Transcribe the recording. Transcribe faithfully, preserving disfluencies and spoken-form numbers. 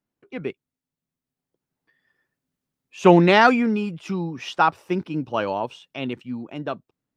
You be. So now you need to stop thinking playoffs. And if you end up